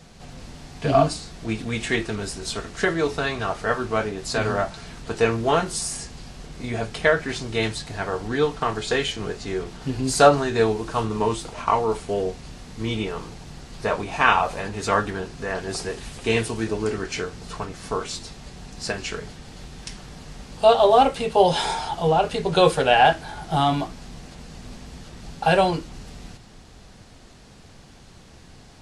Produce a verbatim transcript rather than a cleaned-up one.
to mm-hmm. us. We, we treat them as this sort of trivial thing, not for everybody, et cetera. Mm-hmm. But then once you have characters in games that can have a real conversation with you, mm-hmm. suddenly they will become the most powerful medium that we have. And his argument then is that games will be the literature of the twenty-first century. Well, a lot of people, a lot of people go for that. Um, I don't.